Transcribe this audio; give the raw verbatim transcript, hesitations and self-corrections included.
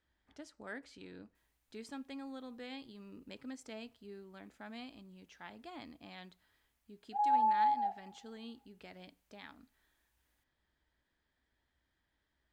This works. You do something a little bit, you make a mistake, you learn from it, and you try again. And you keep doing that, and eventually you get it down.